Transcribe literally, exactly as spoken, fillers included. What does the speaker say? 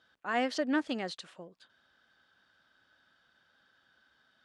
I have said nothing as to fault.